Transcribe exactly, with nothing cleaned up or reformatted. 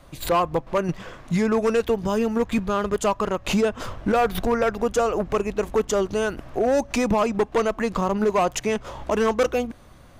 साहब अपन ये लोगों ने तो भाई हम लोग की बैंड बचा कर रखी है। लेट्स गो लेट्स गो, चल ऊपर की तरफ को चलते हैं। ओके भाई बप्पन अपने घर हम लोग आ चुके हैं और यहाँ पर कहीं